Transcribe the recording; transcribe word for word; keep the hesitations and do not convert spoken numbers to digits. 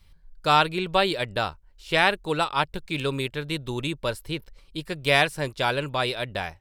कारगिल ब्हाई अड्डा शैह्‌र कोला अट्ठ किलोमीटर दी दूरी पर स्थित इक गैर-संचालन ब्हाई अड्डा ऐ।